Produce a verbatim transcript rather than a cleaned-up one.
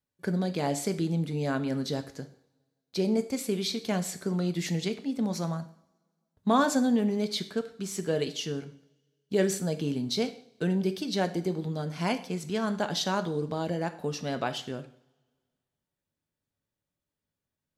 Kınıma gelse benim dünyam yanacaktı. Cennette sevişirken sıkılmayı düşünecek miydim o zaman? Mağazanın önüne çıkıp bir sigara içiyorum. Yarısına gelince önümdeki caddede bulunan herkes bir anda aşağı doğru bağırarak koşmaya başlıyor.